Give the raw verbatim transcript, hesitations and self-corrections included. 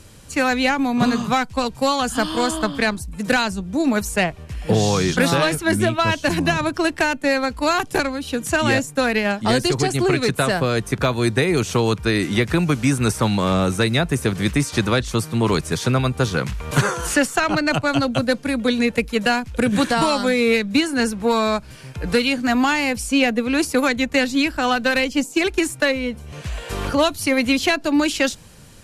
Ціла в яму, у мене два колеса просто прям відразу бум і все. Ой, прийшлось визивати, да, викликати евакуатор, що ціла я, історія. Я Але сьогодні прочитав цікаву ідею, що от яким би бізнесом uh, зайнятися в дві тисячі двадцять шостому році? Шиномонтажем. Це саме, напевно, буде прибильний такий, да, прибутковий бізнес, бо доріг немає. Всі, я дивлюсь, сьогодні теж їхала, до речі, стільки стоїть хлопців і дівчат, тому що ж